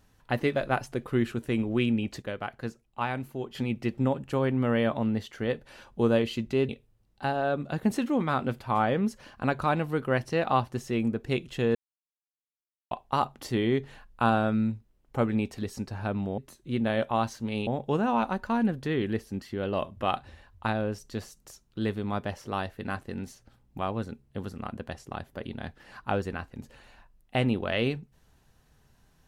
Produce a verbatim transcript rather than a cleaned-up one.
I think that that's the crucial thing. We need to go back, because I unfortunately did not join Maria on this trip, although she did um, a considerable amount of times, and I kind of regret it after seeing the pictures up to. Um, probably need to listen to her more, you know, ask me, although I, I kind of do listen to you a lot, but I was just living my best life in Athens. Well, I wasn't, it wasn't like the best life, but you know, I was in Athens. Anyway,